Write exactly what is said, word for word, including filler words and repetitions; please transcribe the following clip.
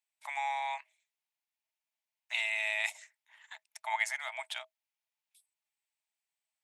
como... Eh, como que sirve mucho.